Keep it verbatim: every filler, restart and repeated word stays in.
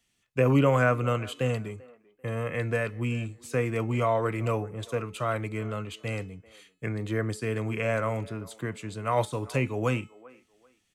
that we don't have an understanding, uh, and that we say that we already know instead of trying to get an understanding. And then Jeremy said, and we add on to the scriptures and also take away.